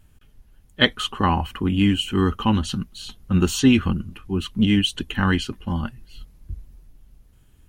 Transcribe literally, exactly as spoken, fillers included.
X-craft were used for reconnaissance, and the Seehund was used to carry supplies.